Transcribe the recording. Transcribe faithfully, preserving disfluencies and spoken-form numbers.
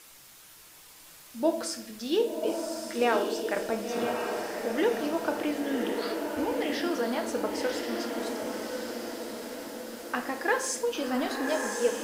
Бокс в Дьеппе, Кляус Карпентье, увлек его капризную душу, и он решил заняться боксерским искусством. А как раз случай занес меня в Дьеппу.